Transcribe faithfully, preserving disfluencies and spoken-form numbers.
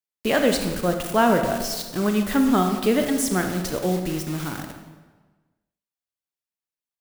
The others can collect flower dust, and when you come home, give it in smartly to the old bees in the hive.